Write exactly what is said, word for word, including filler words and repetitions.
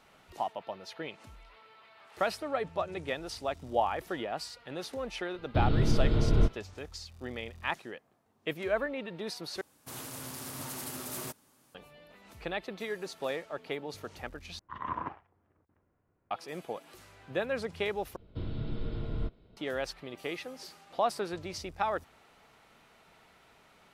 pop up on the screen. Press the right button again to select Y for yes, and this will ensure that the battery cycle statistics remain accurate. If you ever need to do some searching, connected to your display are cables for temperature input. Then there's a cable for T R S communications, plus there's a D C power.